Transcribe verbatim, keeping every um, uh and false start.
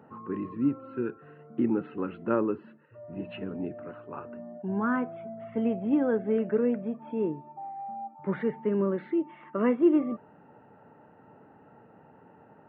порезвиться и наслаждалась вечерней прохладой. Мать следила за игрой детей. Пушистые малыши возились